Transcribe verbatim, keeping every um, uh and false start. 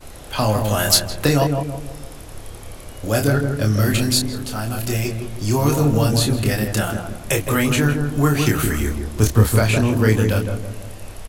Power plants, they all... Weather, emergency, or time of day, you're the ones who get it done. At Grainger, we're here for you with professional grade industrial.